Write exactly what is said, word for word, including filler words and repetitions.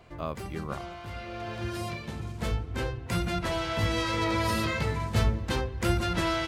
of Iran.